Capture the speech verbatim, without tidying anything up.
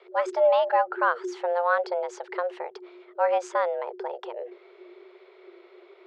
Weston may grow cross from the wantonness of comfort, or his son might plague him.